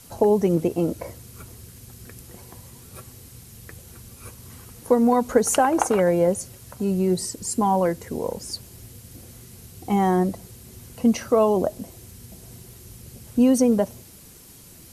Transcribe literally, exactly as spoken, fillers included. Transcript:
holding the ink. For more precise areas, you use smaller tools and control it using the